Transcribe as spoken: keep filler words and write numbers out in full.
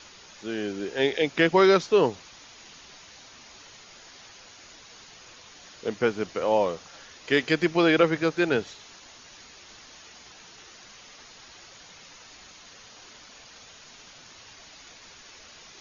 Sí, sí. ¿En, en qué juegas tú? En P S P. Oh. ¿Qué, qué tipo de gráficas tienes?